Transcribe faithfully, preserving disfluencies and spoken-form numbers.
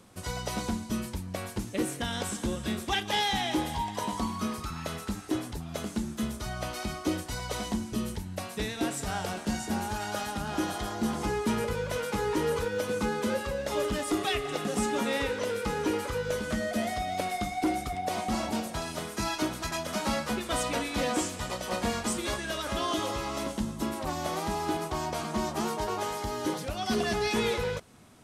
Estás con el fuerte. Te vas a casar. Por respeto estás con él. ¿Qué más querías? Si yo te daba todo. Yo lo aprendí.